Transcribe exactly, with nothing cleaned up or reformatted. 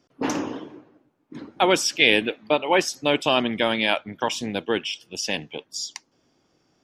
I was scared, but I wasted no time in going out and crossing the bridge to the sand pits.